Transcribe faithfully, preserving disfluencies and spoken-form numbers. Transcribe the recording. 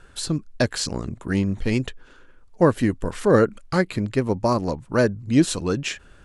some excellent green paint, or if you prefer it, I can give a bottle of red mucilage.